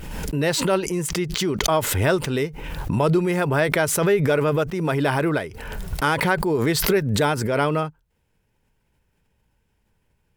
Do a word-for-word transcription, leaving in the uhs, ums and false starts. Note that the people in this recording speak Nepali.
नेसनल इन्स्टिच्युट अफ हेल्थले मधुमेह भएका सबै गर्भवती महिलाहरूलाई आँखाको विस्तृत जाँच गराउन